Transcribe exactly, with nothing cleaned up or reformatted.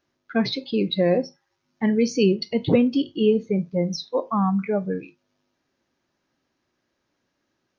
prosecutors and received a twenty-year sentence for armed robbery.